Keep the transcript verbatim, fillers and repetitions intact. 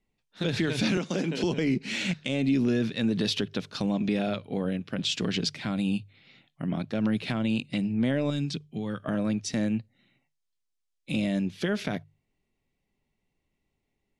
If you're a federal employee and you live in the District of Columbia or in Prince George's County or Montgomery County in Maryland or Arlington and Fairfax